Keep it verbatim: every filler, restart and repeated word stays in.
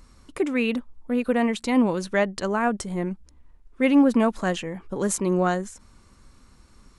He could read, or he could understand what was read aloud to him. Reading was no pleasure, but listening was.